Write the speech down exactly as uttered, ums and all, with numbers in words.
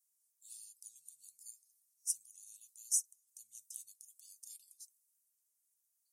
La paloma blanca, símbolo de la paz, también tiene propietarios.